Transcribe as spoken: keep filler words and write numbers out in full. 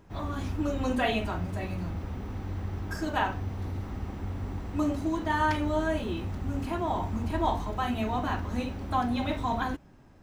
โอ้ยมึงมึงใจเย็นก่อนมึงใจเย็นก่อนคือแบบมึงพูดได้เว้ยมึงแค่บอกมึงแค่บอกเขาไปไงว่าแบบเฮ้ยตอนนี้ยังไม่พร้อมอ่ะ